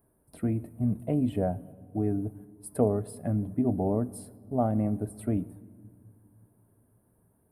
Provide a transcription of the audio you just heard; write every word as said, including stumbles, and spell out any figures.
Street in Asia with stores and billboards lining the street.